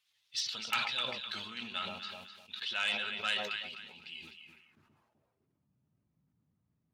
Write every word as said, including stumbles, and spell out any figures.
ist von Acker und Grünland und kleineren Waldgebieten umgeben.